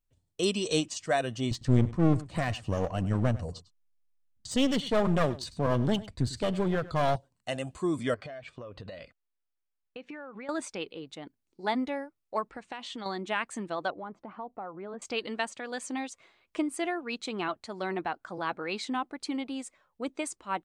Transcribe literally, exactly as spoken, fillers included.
eighty-eight Strategies to Improve Cash Flow on Your Rentals. See the show notes for a link to schedule your call and improve your cash flow today. If you're a real estate agent, lender, or professional in Jacksonville that wants to help our real estate investor listeners, consider reaching out to learn about collaboration opportunities with this podcast